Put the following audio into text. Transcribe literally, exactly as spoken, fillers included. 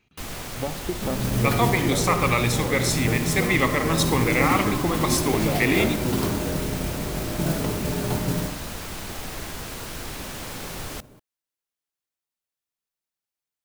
La toga indossata dalle sovversive serviva per nascondere armi come bastoni, veleni